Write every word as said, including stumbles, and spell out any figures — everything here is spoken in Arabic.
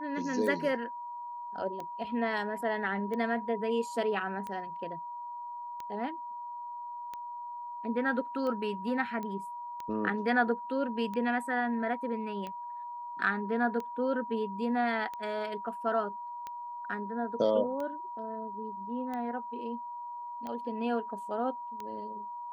ان احنا ازاي؟ نذاكر. اقول لك، احنا مثلا عندنا مادة زي الشريعة مثلا كده. تمام. عندنا دكتور بيدينا حديث. مم. عندنا دكتور بيدينا مثلا مراتب النية. عندنا دكتور بيدينا آه الكفارات. عندنا اه. دكتور آه بيدينا يا ربي ايه. انا قلت النية والكفارات و...